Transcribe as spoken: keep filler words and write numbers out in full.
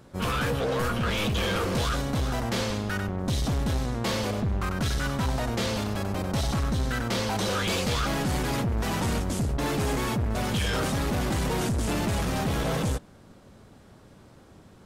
Five, four, three, two, one. Three, one. Two.